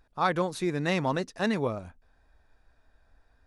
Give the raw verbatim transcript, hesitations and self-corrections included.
I don't see the name on it anywhere.